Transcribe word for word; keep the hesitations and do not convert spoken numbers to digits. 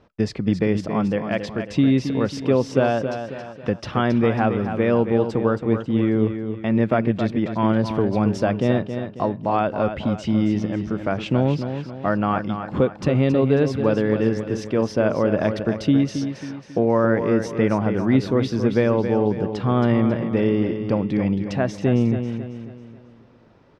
This could be based on their expertise or skill set, the time they have available to work with you. And if I could just be honest for one second, a lot of P Ts and professionals are not equipped to handle this, whether it is the skill set or the expertise, or it's they don't have the resources available, the time, they don't do any testing.